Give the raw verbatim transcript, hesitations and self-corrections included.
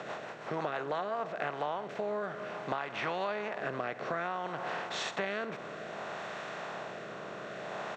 whom I love and long for, my joy and my crown, stand